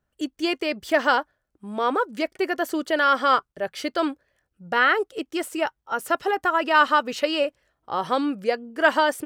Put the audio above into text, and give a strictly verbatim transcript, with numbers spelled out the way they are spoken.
इत्येतेभ्यः मम व्यक्तिगतसूचनाः रक्षितुं ब्याङ्क् इत्यस्य असफलतायाः विषये अहं व्यग्रः अस्मि।